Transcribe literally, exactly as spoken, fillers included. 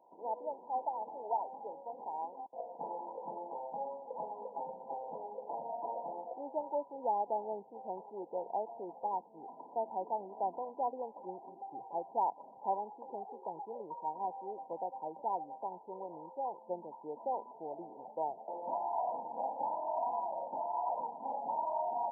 鸟变超大户外健身房。医生郭书瑶担任屈臣氏给 Active 大使，在台上与感动教练群一起嗨跳。台湾屈臣氏总经理黄爱夫则在台下与上千位民众跟着节奏活力舞动。